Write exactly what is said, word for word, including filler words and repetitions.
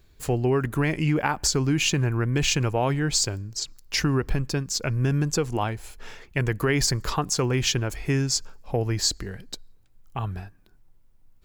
For Lord, grant you absolution and remission of all your sins, true repentance, amendment of life, and the grace and consolation of his Holy Spirit. Amen.